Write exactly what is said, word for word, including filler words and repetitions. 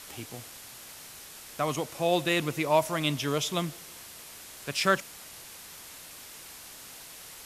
people. That was what Paul did with the offering in Jerusalem. The church